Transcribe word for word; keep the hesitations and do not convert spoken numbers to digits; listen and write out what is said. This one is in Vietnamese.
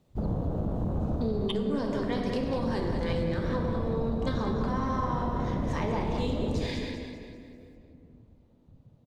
Ừm, đúng rồi, thật ra thì cái mô hình này nó hông nó hổng có phải là hiếm.